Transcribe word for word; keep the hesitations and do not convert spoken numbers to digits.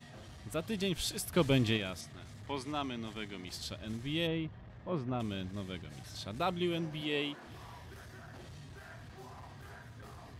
Za tydzień wszystko będzie jasne. Poznamy nowego mistrza N B A, poznamy nowego mistrza W N B A.